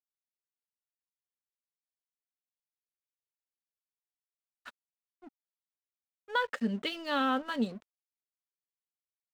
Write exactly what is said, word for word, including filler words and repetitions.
那肯定啊，那你